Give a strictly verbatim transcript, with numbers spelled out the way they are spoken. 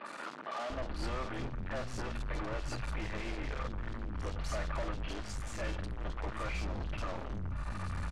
I'm observing passive-aggressive behavior, the psychologist said in a professional tone.